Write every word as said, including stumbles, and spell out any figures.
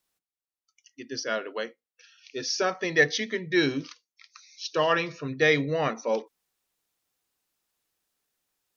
get this out of the way. It's something that you can do starting from day one, folks.